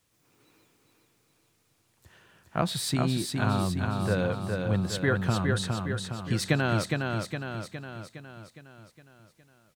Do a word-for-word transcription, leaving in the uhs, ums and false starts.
I also see, I also see um, um, the, the when the Spirit comes, the Spirit comes, he's gonna, he's gonna, he's gonna, he's gonna, he's gonna, he's gonna, he's gonna.